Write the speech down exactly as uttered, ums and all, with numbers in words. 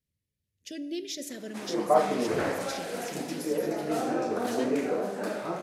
چون نمیشه سوار ماشین زمین شده.